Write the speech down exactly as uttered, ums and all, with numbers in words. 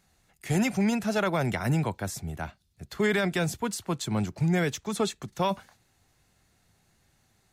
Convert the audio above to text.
괜히 국민 타자라고 하는 게 아닌 것 같습니다. 토요일에 함께한 스포츠 스포츠 먼저 국내외 축구 소식부터